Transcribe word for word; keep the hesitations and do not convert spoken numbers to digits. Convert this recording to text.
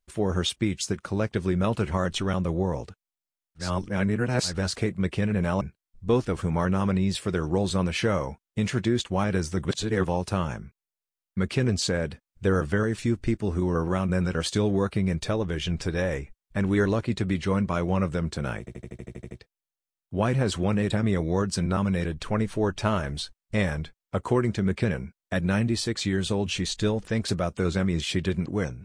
for her speech that collectively melted hearts around the world. As Kate McKinnon and Ellen, both of whom are nominees for their roles on the show, introduced Wyatt as the greatest of all time. McKinnon said, "There are very few people who were around then that are still working in television today, and we are lucky to be joined by one of them tonight." Wyatt has won eight Emmy Awards and nominated twenty-four times, and, according to McKinnon, at ninety-six years old she still thinks about those Emmys she didn't win.